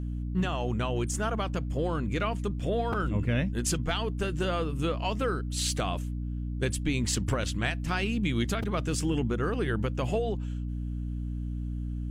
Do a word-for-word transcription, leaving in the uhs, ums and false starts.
No, no, it's not about the porn. Get off the porn. Okay. It's about the, the, the other stuff that's being suppressed. Matt Taibbi, we talked about this a little bit earlier, but the whole